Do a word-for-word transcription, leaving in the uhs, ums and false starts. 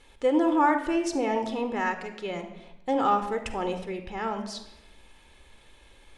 Then the hard-faced man came back again and offered twenty-three pounds.